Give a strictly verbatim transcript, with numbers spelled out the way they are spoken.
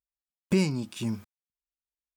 Пеники.